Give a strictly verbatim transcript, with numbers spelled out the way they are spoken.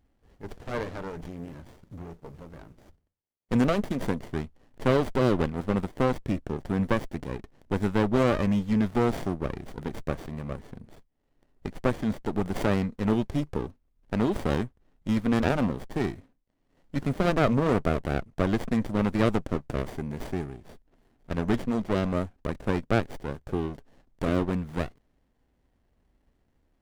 It's quite a heterogeneous group of events. In the nineteenth century, Charles Darwin was one of the first people to investigate whether there were any universal ways of expressing emotions, expressions that were the same in all people, and also even in animals too. You can find out more about that by listening to one of the other podcasts in this series, an original drama by Craig Baxter called Darwin Vet.